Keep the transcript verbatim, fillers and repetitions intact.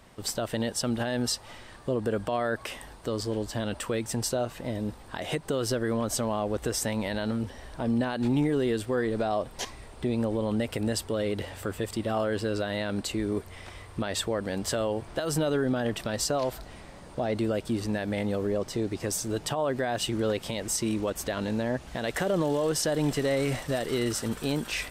of stuff in it sometimes, a little bit of bark, those little kind of twigs and stuff, and I hit those every once in a while with this thing, and I'm, I'm not nearly as worried about doing a little nick in this blade for fifty dollars as I am to my Swardman. So that was another reminder to myself why I do like using that manual reel too, because the taller grass you really can't see what's down in there. And I cut on the lowest setting today, that is an inch,